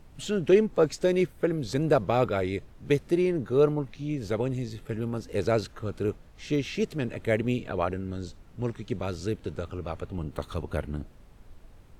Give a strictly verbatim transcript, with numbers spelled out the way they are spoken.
سٕنٛز دوٚیِم پٲکِستٲنۍ فِلم زِنٛدہ بھاگ آیہِ بہتٔریٖن غٲر مُلکی زبانہِ ہِنٛزِ فِلمہِ منٛز اعزاز خٲطرٕ شیٚیہِ شیٖتھ مٮ۪ن ایٚکیڈمی ایٚوارڈن منٛز مُلکٕکہِ باضٲبطہٕ دٲخلہٕ باپتھ منتخب کرنہٕ۔